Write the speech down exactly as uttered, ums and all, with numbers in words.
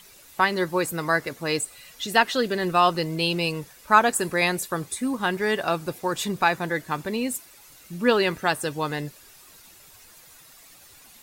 find their voice in the marketplace. She's actually been involved in naming products and brands from two hundred of the Fortune five hundred companies. Really impressive woman.